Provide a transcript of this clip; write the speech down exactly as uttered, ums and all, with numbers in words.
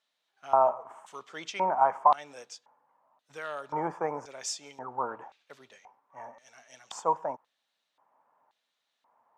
Uh, for preaching, I find that there are new things that I see in your word every day, and, and, I, and I'm so thankful.